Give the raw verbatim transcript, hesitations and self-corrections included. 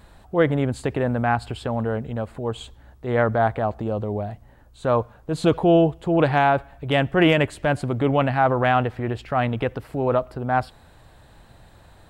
or you can even stick it in the master cylinder and, you know, force the air back out the other way. So this is a cool tool to have. Again, pretty inexpensive, a good one to have around if you're just trying to get the fluid up to the master.